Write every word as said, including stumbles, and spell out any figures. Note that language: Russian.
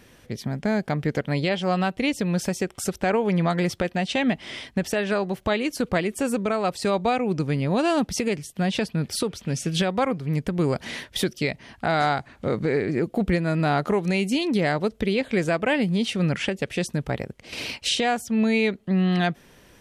Да, компьютерная. Я жила на третьем, мы соседка со второго не могли спать ночами, написали жалобу в полицию, полиция забрала все оборудование. Вот оно, посягательство на частную собственность. Это же оборудование-то было все-таки а, куплено на кровные деньги, а вот приехали, забрали, нечего нарушать общественный порядок. Сейчас мы